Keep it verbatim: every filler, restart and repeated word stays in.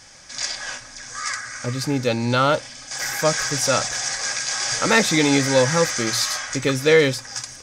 I just need to not fuck this up. I'm actually going to use a little health boost, because there's